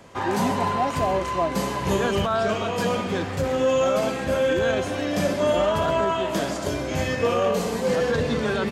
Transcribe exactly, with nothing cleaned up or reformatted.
When you can pass, I was fine. Yes, buy a ticket. Yes.